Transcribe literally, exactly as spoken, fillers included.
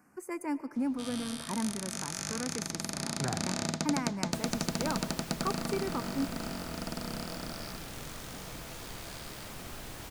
싸지 않고 그냥 보관하면 바람 들어도 맛이 떨어질 수 있어요. 네. 하나하나 싸주시고요. 껍질을 벗긴